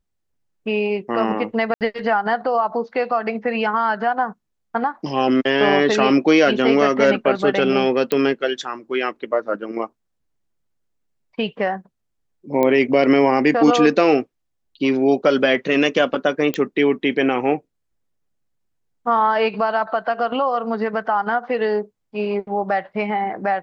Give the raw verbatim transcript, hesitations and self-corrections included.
कि कब हाँ कितने बजे जाना है, तो आप उसके अकॉर्डिंग फिर यहाँ आ जाना, है ना। हाँ, तो मैं फिर शाम को ही आ यहीं से जाऊंगा। इकट्ठे अगर निकल परसों चलना पड़ेंगे। होगा तो मैं कल शाम को ही आपके पास आ जाऊंगा। ठीक है। और एक बार मैं वहां भी पूछ चलो। लेता हूँ कि वो कल बैठ रहे हैं ना, क्या पता कहीं छुट्टी वुट्टी पे ना हो। हाँ, एक बार आप पता कर लो और मुझे बताना फिर कि वो बैठे हैं, बैठ